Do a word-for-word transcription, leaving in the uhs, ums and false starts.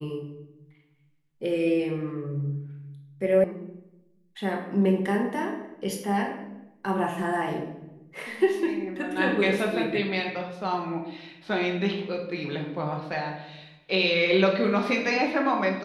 Em, pero, o sea, me encanta estar abrazada a él. Sí, No te bueno, lo es que puedo esos explicar. sentimientos son, son indiscutibles, pues, o sea, eh, lo que uno siente en ese momento